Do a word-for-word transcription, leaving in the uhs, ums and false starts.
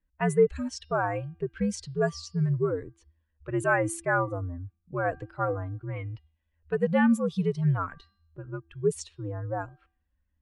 As they passed by, the priest blessed them in words, but his eyes scowled on them, whereat the carline grinned. But the damsel heeded him not, but looked wistfully on Ralph.